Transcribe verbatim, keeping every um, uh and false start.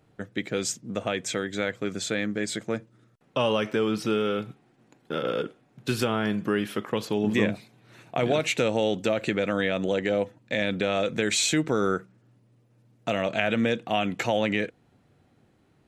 because the heights are exactly the same, basically. Oh, like there was a, a design brief across all of them. Yeah. I yeah. watched a whole documentary on Lego, and uh, they're super, I don't know, adamant on calling it